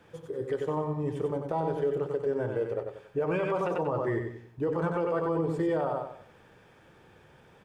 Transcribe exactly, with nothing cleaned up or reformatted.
que son instrumentales y otros que tienen letras. Y a mí me pasa como a ti. Yo, por ejemplo, de Paco de Lucía,